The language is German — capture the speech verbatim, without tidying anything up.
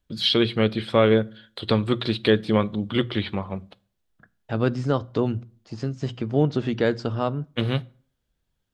Jetzt stelle ich mir halt die Frage, tut dann wirklich Geld jemanden glücklich machen? Aber die sind auch dumm. Die sind es nicht gewohnt, so viel Geld zu haben. Mhm.